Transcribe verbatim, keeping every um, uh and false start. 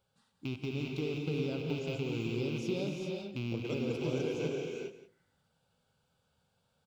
y tienen que pelear por su sobrevivencia, porque los poderes